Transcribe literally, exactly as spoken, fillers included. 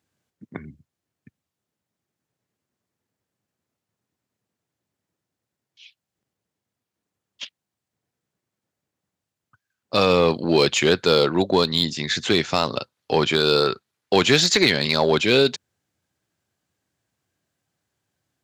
嗯。呃，我觉得如果你已经是罪犯了，我觉得，我觉得是这个原因啊。我觉得